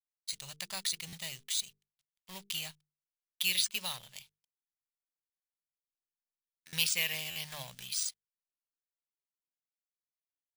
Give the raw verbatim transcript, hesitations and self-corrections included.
kaksituhattakaksikymmentäyksi. Lukija Kirsti Valve. Miserere nobis.